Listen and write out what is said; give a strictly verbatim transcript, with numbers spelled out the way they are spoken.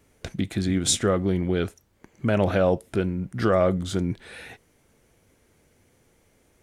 because he was struggling with mental health and drugs, and